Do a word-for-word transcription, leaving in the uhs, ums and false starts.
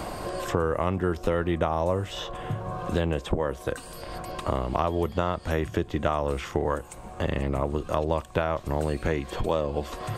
for under thirty dollars, then it's worth it. Um, I would not pay fifty dollars for it, and I was I lucked out and only paid twelve dollars.